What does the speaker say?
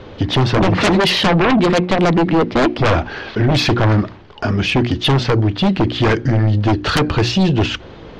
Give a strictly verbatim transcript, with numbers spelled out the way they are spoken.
qui tient sa boutique. Fabrice Chambon, directeur de la bibliothèque. Voilà. Lui, c'est quand même un monsieur qui tient sa boutique et qui a une idée très précise de ce